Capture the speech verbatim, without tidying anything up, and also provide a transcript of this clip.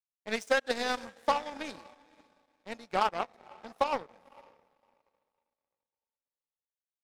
And he said to him, "Follow me." And he got up and followed him.